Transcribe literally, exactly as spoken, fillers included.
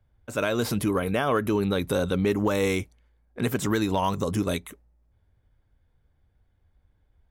that I listen to right now are doing like the the midway, and if it's really long, they'll do like